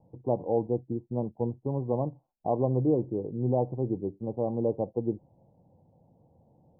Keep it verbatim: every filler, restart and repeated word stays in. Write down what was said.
şıklar olacak gibisinden konuştuğumuz zaman ablam da diyor ki mülakata gireceksin. Mesela mülakatta bir